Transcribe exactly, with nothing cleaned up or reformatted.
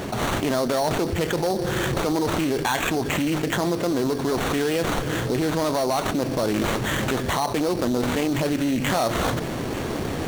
You know, they're also pickable. Someone will see the actual keys that come with them. They look real serious. Well, here's one of our locksmith buddies just popping open those same heavy-duty cuffs